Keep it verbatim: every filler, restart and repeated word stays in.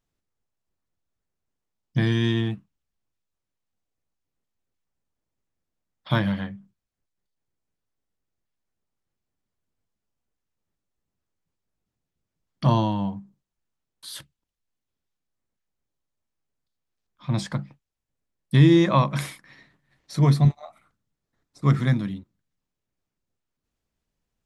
ええ、はいはいはい。ああ、そ話しかけ。ええ、あ、すごい、そんな、すごいフレンドリー。